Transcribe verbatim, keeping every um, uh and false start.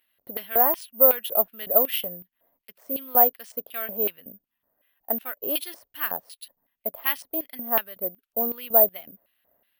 To the harassed birds of mid-ocean, it seemed like a secure haven, and for ages past it has been inhabited only by them.